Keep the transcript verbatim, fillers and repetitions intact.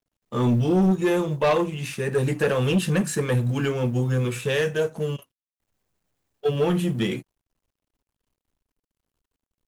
Hambúrguer, um balde de cheddar, literalmente, né? Que você mergulha um hambúrguer no cheddar com um monte de bacon.